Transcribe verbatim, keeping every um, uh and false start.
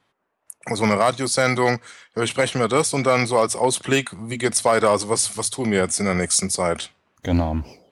so eine Radiosendung, da besprechen wir das und dann so als Ausblick, wie geht's weiter? Also was, was tun wir jetzt in der nächsten Zeit? Genau.